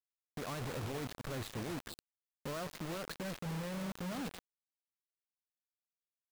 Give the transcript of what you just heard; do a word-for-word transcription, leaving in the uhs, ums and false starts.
He either avoids the place for weeks, or else he works there from morning to night.